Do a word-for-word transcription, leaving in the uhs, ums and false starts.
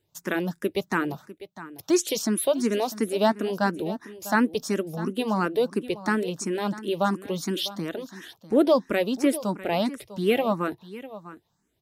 странных капитанов. В тысяча семьсот девяносто девятом году в Санкт-Петербурге молодой капитан-лейтенант Иван Крузенштерн подал правительству проект первого